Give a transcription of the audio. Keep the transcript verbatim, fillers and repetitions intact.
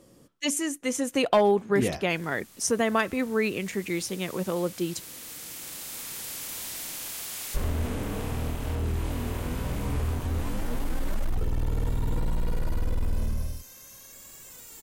This is this is the old Rift yeah. game mode, so they might be reintroducing it with all of D two.